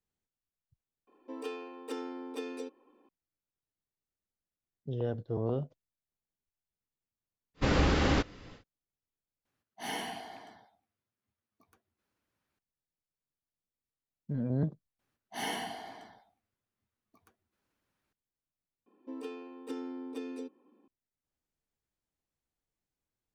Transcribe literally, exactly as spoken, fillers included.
Iya betul. Mhm.